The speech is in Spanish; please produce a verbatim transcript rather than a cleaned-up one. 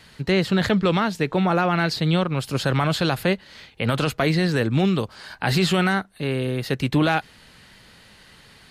Es un ejemplo más de cómo alaban al Señor nuestros hermanos en la fe en otros países del mundo. Así suena, eh, se titula